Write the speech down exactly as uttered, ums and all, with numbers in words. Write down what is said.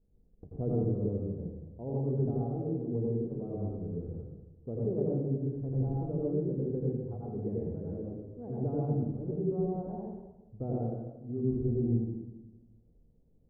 because of the resume. All of her died in the way to come out of her. So I feel like this just kind of happened already, but it could just happen again, right? Like, right. God can kind of be brought back, but you're presuming